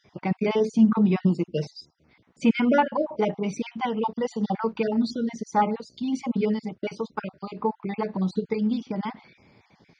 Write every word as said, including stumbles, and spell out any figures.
la cantidad de cinco millones de pesos. Sin embargo, la presidenta del bloque señaló que aún son necesarios quince millones de pesos para poder concluir la consulta indígena